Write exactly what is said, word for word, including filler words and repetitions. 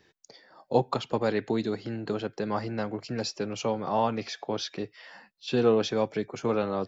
Okaspaberipuidu hind tõuseb tema hinnangul kindlasti tänu Soome Aanikkoski tselluloosivabriku suurenevale